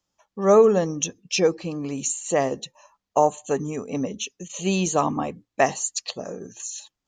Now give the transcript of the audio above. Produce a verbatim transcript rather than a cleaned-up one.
Rowland jokingly said of the new image, "These are my best clothes".